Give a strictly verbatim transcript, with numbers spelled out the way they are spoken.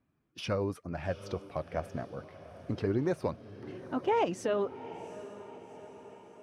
shows on the Head Stuff Podcast Network, including this one. Okay, so